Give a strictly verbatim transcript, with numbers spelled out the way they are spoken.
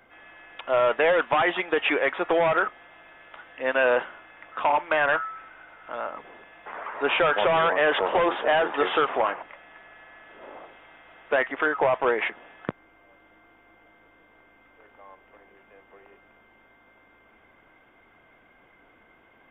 Uh, they're advising that you exit the water in a calm manner. Uh, the sharks are as close as the surf line. Thank you for your cooperation.